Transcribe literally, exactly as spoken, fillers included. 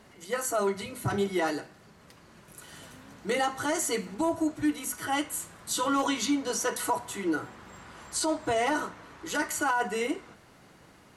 via sa holding familiale. Mais la presse est beaucoup plus discrète sur l'origine de cette fortune. Son père, Jacques Saadé,